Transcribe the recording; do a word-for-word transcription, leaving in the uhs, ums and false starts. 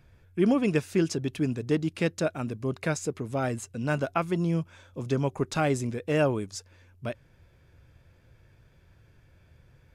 Removing the filter between the dedicator and the broadcaster provides another avenue of democratizing the airwaves by